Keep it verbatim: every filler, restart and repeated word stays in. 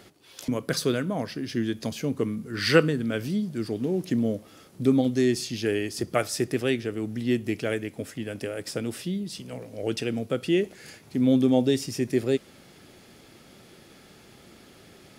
Moi, personnellement, j'ai eu des tensions comme jamais de ma vie de journaux qui m'ont demandé si c'était vrai que j'avais oublié de déclarer des conflits d'intérêts avec Sanofi, sinon on retirait mon papier, qui m'ont demandé si c'était vrai